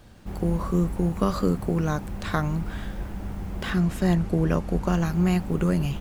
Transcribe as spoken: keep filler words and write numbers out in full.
กูคือกูก็คือกูรักทั้งทั้งแฟนกูแล้วกูก็รักแม่กูด้วยไง